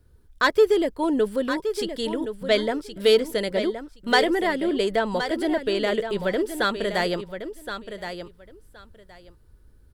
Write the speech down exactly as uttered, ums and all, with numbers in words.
అతిథులకు నువ్వులు, చిక్కీలు, బెల్లం, వేరుశనగలు, మరమరాలు లేదా మొక్కజొన్న పేలాలు ఇవ్వడం సాంప్రదాయం.